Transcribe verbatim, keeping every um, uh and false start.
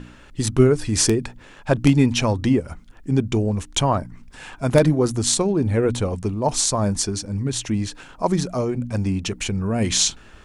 His birth, he said, had been in Chaldea, in the dawn of time, and that he was the sole inheritor of the lost sciences and mysteries of his own and the Egyptian race.